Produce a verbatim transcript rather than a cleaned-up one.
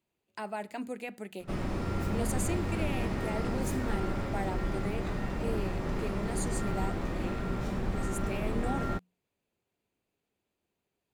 abarcan, ¿por qué? Porque nos hacen creer que algo es malo para poder eh, que una sociedad eh, pues esté en orden.